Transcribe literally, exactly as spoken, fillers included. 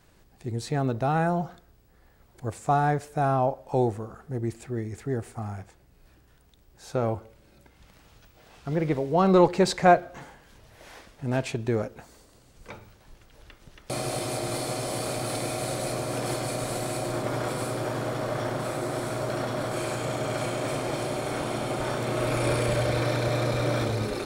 If you can see on the dial, we're five thou over, maybe three, three or five. So I'm going to give it one little kiss cut, and that should do it.